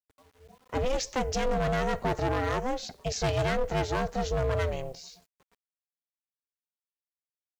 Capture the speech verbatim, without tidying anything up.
Havia estat ja nomenada quatre vegades i seguiran tres altres nomenaments.